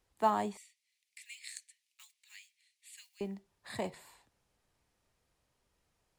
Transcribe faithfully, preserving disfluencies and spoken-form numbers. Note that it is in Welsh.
Ddaeth cnicht alpau Thywyn chyff.